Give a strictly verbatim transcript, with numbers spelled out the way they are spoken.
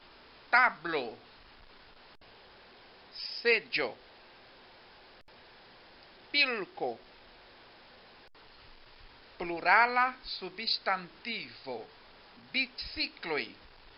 tablo, seggio, pilco, plurala substantivo, bicicloi.